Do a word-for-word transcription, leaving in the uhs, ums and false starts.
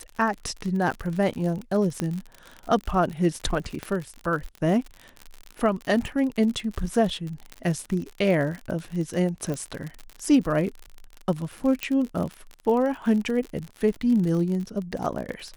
act did not prevent young Ellison, upon his twenty-first birthday, from entering into possession as the heir of his ancestor, Seabright, of a fortune of four hundred fifty millions of dollars.